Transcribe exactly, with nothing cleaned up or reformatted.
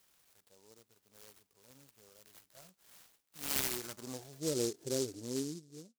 Acabora perquè no hi hagi problemes, hi haurà visitar. I la primera sessió serà a les nou i mitja.